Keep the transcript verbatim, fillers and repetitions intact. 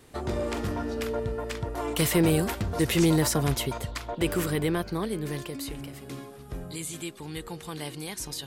Café Méo, depuis mille neuf cent vingt-huit. Découvrez dès maintenant les nouvelles capsules Café Méo. Les idées pour mieux comprendre l'avenir sont sur